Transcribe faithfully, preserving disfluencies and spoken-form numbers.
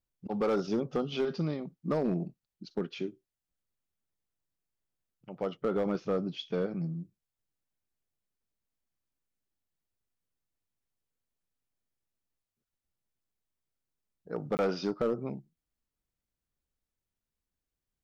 No Brasil, então, de jeito nenhum. Não esportivo. Não pode pegar uma estrada de terra nenhum. É o Brasil, cara, não.